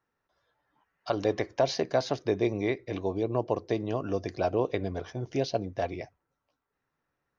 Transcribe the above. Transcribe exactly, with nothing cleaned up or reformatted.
Al detectarse casos de dengue, el gobierno porteño lo declaró en emergencia sanitaria.